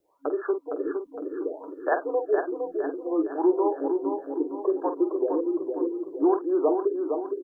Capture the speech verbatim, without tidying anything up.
আমি সত্যি এখনো এখনো পুরনো পুরনো পুরনো পদ্ধতি